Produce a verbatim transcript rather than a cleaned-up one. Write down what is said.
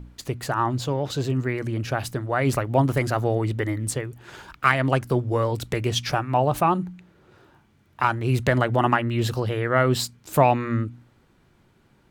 sound sources in really interesting ways. Like, one of the things I've always been into, I am like the world's biggest Trent Moller fan, and he's been like one of my musical heroes from